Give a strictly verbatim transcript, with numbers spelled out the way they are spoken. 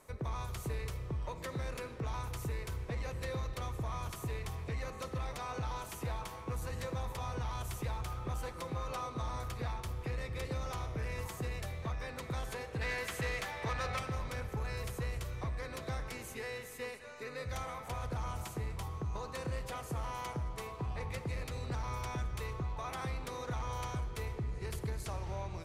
Pase, o que me reemplace. Ella es de otra fase, ella es de otra galaxia. No se lleva falacia, no hace como la magia. Quiere que yo la bese, pa' que nunca se estrese. Con otra no me fuese, aunque nunca quisiese. Tiene cara a enfadarse o de rechazarte. Es que tiene un arte para ignorarte. Y es que es algo muy